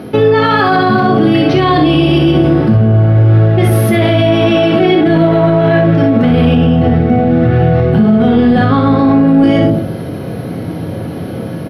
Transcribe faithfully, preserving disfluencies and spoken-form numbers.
Lovely Johnny is sailing north of Maine, along with